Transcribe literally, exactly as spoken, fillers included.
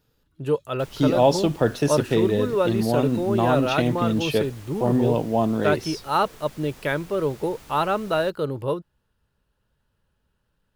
जो He अलग-थलग हो also और participated शोरगुल वाली in one सड़कों या राजमार्गों से non-championship दूर Formula हो, One ताकि race. आप अपने कैंपरों को आरामदायक अनुभव